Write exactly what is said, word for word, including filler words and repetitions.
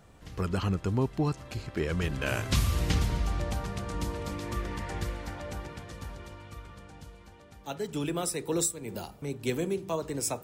ප්‍රධානතම පුවත් කිහිපය මෙන්න. අද ජූලි මාස එකොළොස් වෙනිදා මේ ගෙවෙමින් පවතින